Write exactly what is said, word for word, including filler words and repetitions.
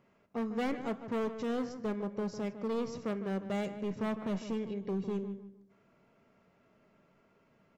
A van approaches the motorcyclist from the back before crashing into him.